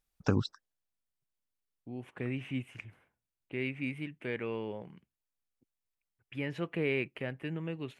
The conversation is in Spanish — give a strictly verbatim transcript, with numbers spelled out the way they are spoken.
¿Te gusta? Uf, qué difícil, qué difícil, pero pienso que, que antes no me gustaba.